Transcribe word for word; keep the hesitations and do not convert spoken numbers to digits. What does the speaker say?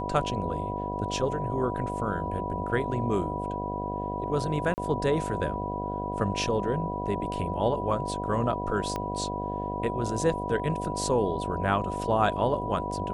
Touchingly, the children who were confirmed had been greatly moved. It was an eventful day for them. From children, they became all at once grown-up persons. It was as if their infant souls were now to fly all at once into